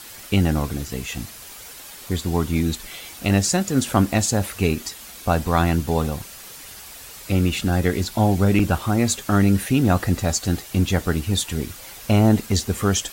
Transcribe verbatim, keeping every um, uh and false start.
in an organization. Here's the word used in a sentence from S F Gate by Brian Boyle. Amy Schneider is already the highest earning female contestant in Jeopardy history and is the first